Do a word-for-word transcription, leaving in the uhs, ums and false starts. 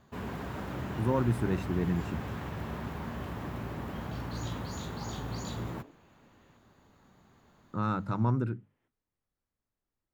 Zor bir süreçti benim için. Aa, tamamdır.